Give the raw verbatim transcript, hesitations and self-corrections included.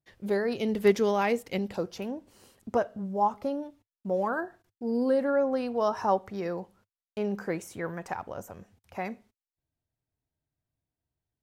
very individualized in coaching, but walking more literally will help you increase your metabolism, okay?